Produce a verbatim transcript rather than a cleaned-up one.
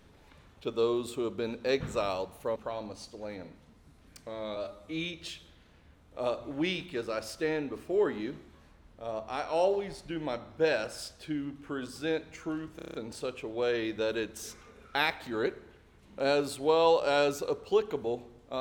to those who have been exiled from promised land. Uh, each uh, week as I stand before you, uh, I always do my best to present truth in such a way that it's accurate as well as applicable